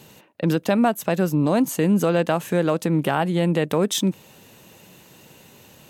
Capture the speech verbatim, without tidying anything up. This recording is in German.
Im September zweitausendneunzehn soll er dafür laut dem Guardian der deutschen